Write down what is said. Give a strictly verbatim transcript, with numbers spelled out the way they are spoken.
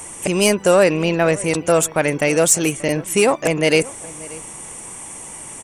En mil novecientos cuarenta y dos se licenció en Derecho.